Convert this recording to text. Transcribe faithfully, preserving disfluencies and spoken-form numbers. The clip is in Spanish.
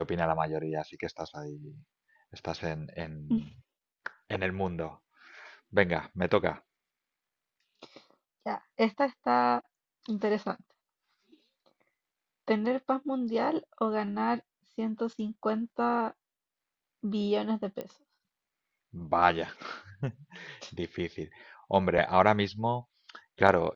opina la mayoría, así que estás ahí, estás en, en, en el mundo. Venga, me toca. Ya, esta está interesante. ¿Tener paz mundial o ganar ciento cincuenta billones de pesos? Vaya, difícil. Hombre, ahora mismo, claro,